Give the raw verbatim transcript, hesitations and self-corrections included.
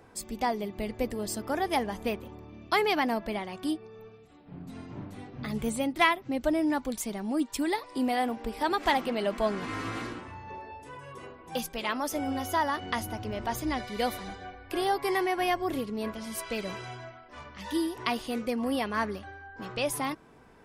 Hospital del Perpetuo Socorro de Albacete. Hoy me van a operar aquí. Antes de entrar me ponen una pulsera muy chula y me dan un pijama para que me lo ponga. Esperamos en una sala hasta que me pasen al quirófano. Creo que no me voy a aburrir mientras espero. Aquí hay gente muy amable. Me pesan